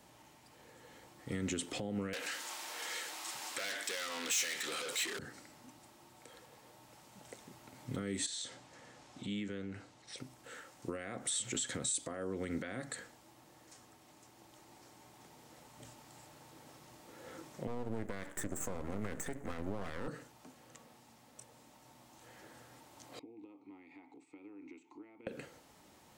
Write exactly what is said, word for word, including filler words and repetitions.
and just palmer it back down the shank of the hook here. Nice, even wraps, just kind of spiraling back. All the way back to the foam. I'm going to take my wire, hold up my hackle feather, and just grab it